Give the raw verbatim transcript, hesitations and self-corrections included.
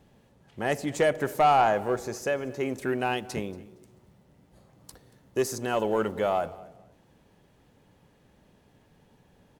Matthew chapter five, verses seventeen through nineteen. This is now the Word of God.